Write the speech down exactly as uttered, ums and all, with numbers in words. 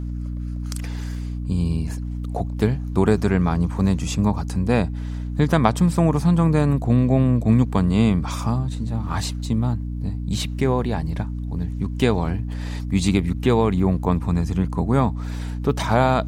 이 곡들, 노래들을 많이 보내주신 것 같은데 일단 맞춤송으로 선정된 공공공육 번님 아 진짜 아쉽지만 네, 이십 개월이 아니라 오늘 육 개월 뮤직앱 육 개월 이용권 보내드릴 거고요. 또 다